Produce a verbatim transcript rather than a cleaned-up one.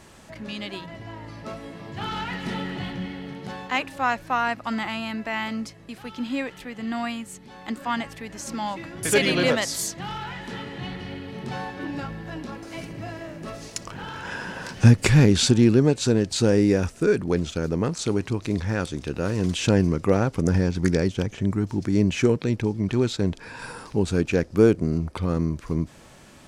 Community. eight fifty-five on the A M band, if we can hear it through the noise and find it through the smog. City, City limits. limits. Okay, City Limits, and it's a uh, third Wednesday of the month, so we're talking housing today, and Shane McGrath from the Housing Village Action Group will be in shortly talking to us, and also Jack Burton um, from